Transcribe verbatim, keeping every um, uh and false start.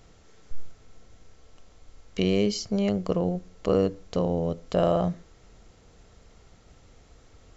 песни группы тото